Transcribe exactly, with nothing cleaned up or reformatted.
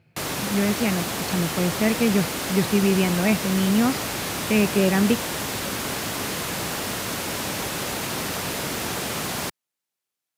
Yo decía, no, o sea, no puede ser que yo, yo estoy viviendo esto. Niños eh, que eran víctimas